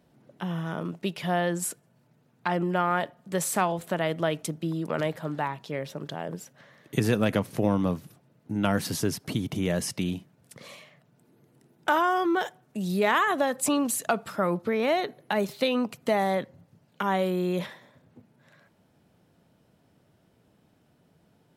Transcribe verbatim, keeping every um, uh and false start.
um, because I'm not the self that I'd like to be when I come back here sometimes. Is it like a form of narcissist P T S D? Um, yeah, that seems appropriate. I think that I...